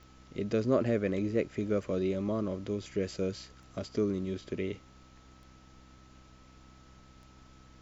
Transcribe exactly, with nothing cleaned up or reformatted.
It does not have an exact figure for the amount of those dresses are still in use today.